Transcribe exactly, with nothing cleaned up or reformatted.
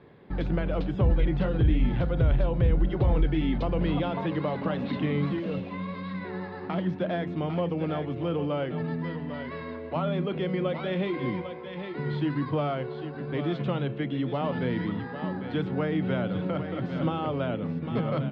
It's a matter of your soul and eternity. Heaven or hell, man, where you want to be. Follow me, I'll tell you about Christ the King. Yeah. I used to ask my mother when I was little, like, why do they look at me like they hate me? She replied, they just trying to figure you out, baby. Just wave at them, smile at them.